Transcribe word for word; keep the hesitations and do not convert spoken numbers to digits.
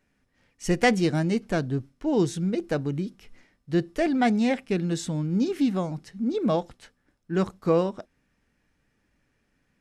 c'est-à-dire un état de pause métabolique de telle manière qu'elles ne sont ni vivantes ni mortes, leur corps